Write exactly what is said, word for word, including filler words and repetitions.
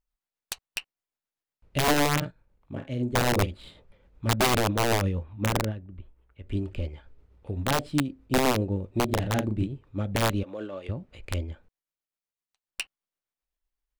ma en jang'wech mabeyo moloyo mar rugby e piny Kenya. Ombachi iluongo ni ja rugby maberie moloyo e Kenya.